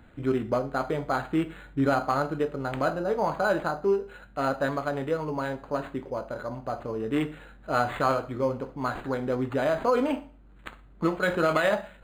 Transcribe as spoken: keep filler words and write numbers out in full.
juri bang, tapi yang pasti di lapangan tuh dia tenang banget. Dan tadi kalau nggak salah ada satu uh, tembakannya dia yang lumayan clutch di kuarter keempat. So jadi uh, shout out juga untuk Mas Wenda Wijaya. So ini Belum Fresh Surabaya